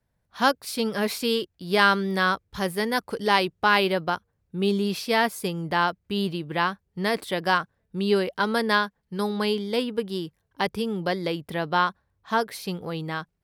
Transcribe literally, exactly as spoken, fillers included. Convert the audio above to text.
ꯍꯛꯁꯤꯡ ꯑꯁꯤ ꯌꯥꯝꯅ ꯐꯖꯅ ꯈꯨꯠꯂꯥꯏ ꯄꯥꯏꯔꯕ ꯃꯤꯂꯤꯁ꯭ꯌꯥꯁꯤꯡꯗ ꯄꯤꯔꯤꯕ꯭ꯔꯥ ꯅꯠꯇ꯭ꯔꯒ ꯃꯤꯑꯣꯏ ꯑꯃꯅ ꯅꯣꯡꯃꯩ ꯂꯩꯕꯒꯤ ꯑꯊꯤꯡꯕ ꯂꯩꯇ꯭ꯔꯕ ꯍꯛꯁꯤꯡ ꯑꯣꯏꯅ